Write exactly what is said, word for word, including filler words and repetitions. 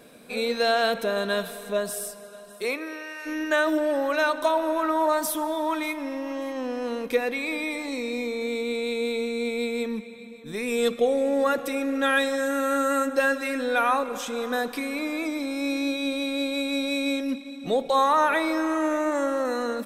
إذا تنفس إنه لقول رسول كريم ذي قوة عند ذي العرش مكين مطاع